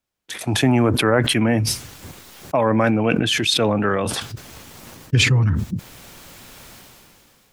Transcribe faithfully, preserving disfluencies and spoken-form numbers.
To continue with direct, you may. I'll remind the witness you're still under oath. Yes, Your Honor.